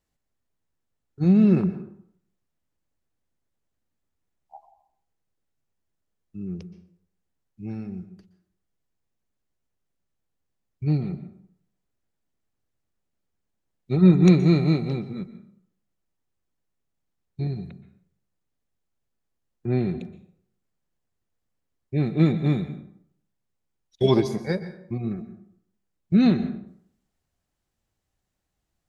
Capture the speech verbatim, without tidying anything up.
うん。うん。うん。うん。うんうんうんうんうんうん。うん。うん。うんうんうん。そうですね。うん。うん。